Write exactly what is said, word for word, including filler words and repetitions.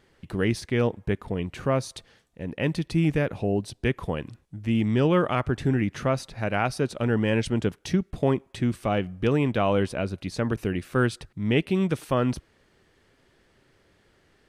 Grayscale Bitcoin Trust, an entity that holds Bitcoin. The Miller Opportunity Trust had assets under management of two point two five billion dollars as of December thirty-first, making the fund's